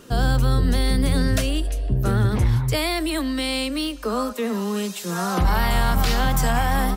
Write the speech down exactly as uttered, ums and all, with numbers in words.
Love them and then leave them. Damn, you made me go through withdrawal. High off your touch.